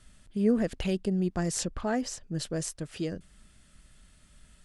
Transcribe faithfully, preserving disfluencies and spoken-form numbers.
You have taken me by surprise, Miss Westerfield.